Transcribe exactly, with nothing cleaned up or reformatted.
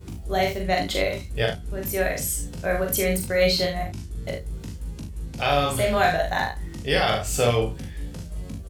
life adventure. Yeah. What's yours? Or what's your inspiration? Um, Say more about that. Yeah, so